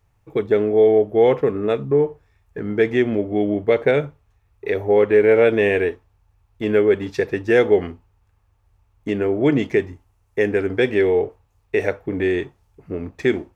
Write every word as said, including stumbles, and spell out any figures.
ko jangowo goto neɗɗo e mbege Mugubu Bakar e hoodere ranere ina waɗi cete jeegom ina woni kadi e nder mbege o e hakkunde mum teru